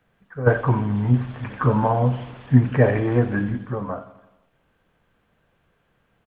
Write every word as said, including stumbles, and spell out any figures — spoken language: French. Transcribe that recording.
École communiste, il commence une carrière de diplomate.